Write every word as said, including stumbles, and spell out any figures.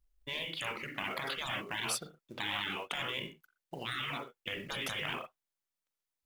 et qui occupe la quatrième place dans le palais royal de Bétaïa.